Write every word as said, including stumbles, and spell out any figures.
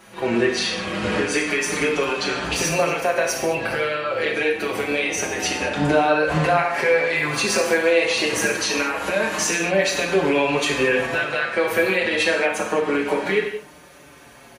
Cum, deci, zic că e strigătorul cel... Și majoritatea spun că e dreptul femeii să decide. Dar dacă e ucisă o femeie și e însărcinată, se numește dublă omucidere. Dar dacă o femeie își ia viața propriului copil,